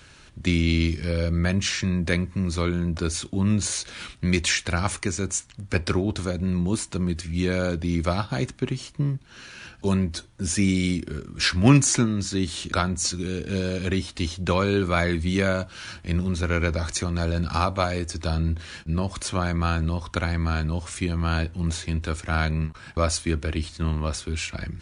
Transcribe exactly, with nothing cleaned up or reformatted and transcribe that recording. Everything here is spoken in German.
Die äh, Menschen denken sollen, dass uns mit Strafgesetz bedroht werden muss, damit wir die Wahrheit berichten. Und sie äh, schmunzeln sich ganz äh, richtig doll, weil wir in unserer redaktionellen Arbeit dann noch zweimal, noch dreimal, noch viermal uns hinterfragen, was wir berichten und was wir schreiben.